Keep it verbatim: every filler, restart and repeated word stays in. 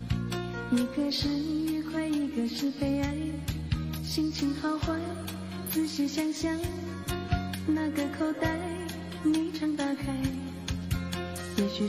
一个是约会，一个是被爱，心情好坏仔细想想，哪个口袋你常打开？也许